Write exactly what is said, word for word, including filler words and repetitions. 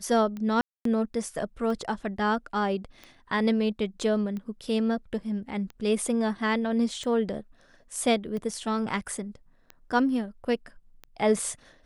absorbed not to notice the approach of a dark-eyed, animated German who came up to him and, placing a hand on his shoulder, said with a strong accent, "Come here, quick, else